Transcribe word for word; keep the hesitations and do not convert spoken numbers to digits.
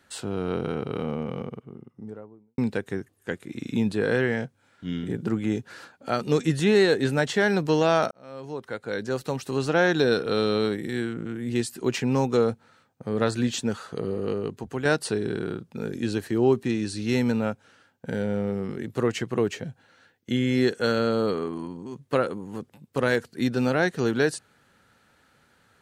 с э, мировыми, так как Индия Area mm. и другие. А, ну, идея изначально была э, вот какая. Дело в том, что в Израиле э, есть очень много различных э, популяций из Эфиопии, из Йемена э, и прочее, прочее. И э, про, вот, проект Идена Райкела является